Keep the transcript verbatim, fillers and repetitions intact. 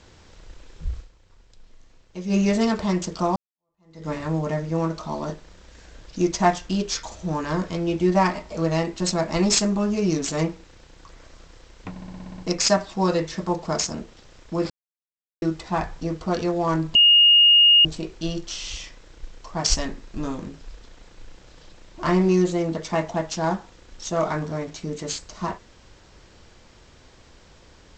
If you're using a pentacle, pentagram, or whatever you want to call it, you touch each corner, and you do that with just about any symbol you're using, except for the triple crescent, which you, touch, you put your wand into each crescent moon. I'm using the triquetra, so I'm going to just touch